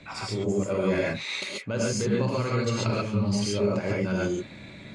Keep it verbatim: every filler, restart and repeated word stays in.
حاسسه اوفر قوي يعني. بس بقيت بفرج يا باشا على الافلام المصريه بتاعتنا